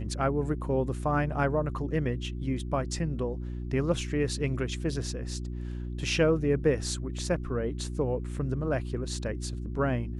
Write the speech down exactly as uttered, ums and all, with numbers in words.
I will recall the fine ironical image used by Tyndall, the illustrious English physicist, to show the abyss which separates thought from the molecular states of the brain.